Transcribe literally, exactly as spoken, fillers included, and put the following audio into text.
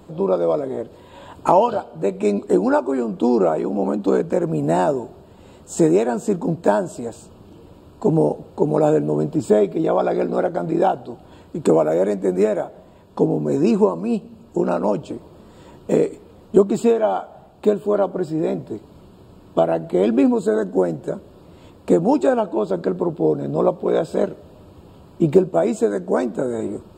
Coyuntura de Balaguer. Ahora, de que en, en una coyuntura y un momento determinado se dieran circunstancias como, como las del noventa y seis, que ya Balaguer no era candidato, y que Balaguer entendiera, como me dijo a mí una noche, eh, yo quisiera que él fuera presidente, para que él mismo se dé cuenta que muchas de las cosas que él propone no las puede hacer, y que el país se dé cuenta de ello.